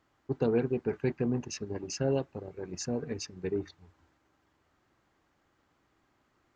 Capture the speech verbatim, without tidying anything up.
Ruta verde perfectamente señalizada para realizar el senderismo.